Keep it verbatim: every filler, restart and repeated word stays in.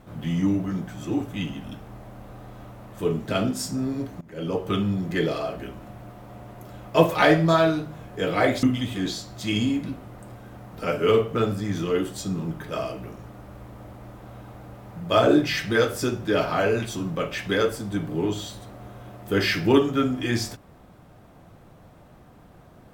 die Jugend so viel von Tanzen, Galoppen, Gelagen. Auf einmal erreicht mögliches Ziel, da hört man sie seufzen und klagen. Bald schmerzet der Hals und bald schmerzet die Brust, verschwunden ist